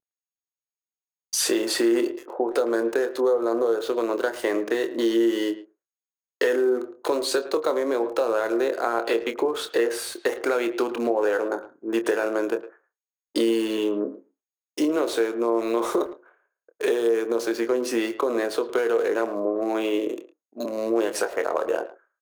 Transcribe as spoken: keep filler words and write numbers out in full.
Sí, sí, justamente estuve hablando de eso con otra gente y el concepto que a mí me gusta darle a Épicos es esclavitud moderna, literalmente. Y, y no sé, no, no, eh, no sé si coincidís con eso, pero era muy, muy exagerado ya.